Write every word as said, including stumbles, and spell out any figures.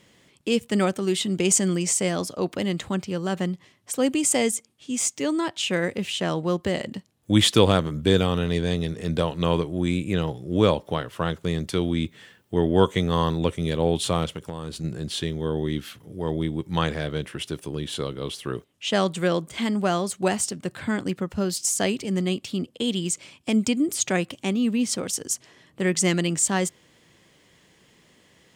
If the North Aleutian Basin lease sales open in twenty eleven, Slaby says he's still not sure if Shell will bid. We still haven't bid on anything and, and don't know that we, you know, will, quite frankly, until we, we're working on looking at old seismic lines and, and seeing where we've where we w- might have interest if the lease sale goes through. Shell drilled ten wells west of the currently proposed site in the nineteen eighties and didn't strike any resources. They're examining size.